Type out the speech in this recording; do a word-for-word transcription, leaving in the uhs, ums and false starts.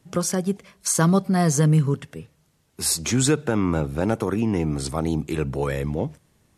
prosadit v samotné zemi hudby. S Giuseppem Venatorinem zvaným Il Boemo